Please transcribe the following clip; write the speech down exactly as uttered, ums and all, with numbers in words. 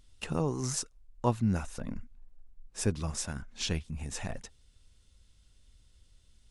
"Because of nothing," said Larsan, shaking his head.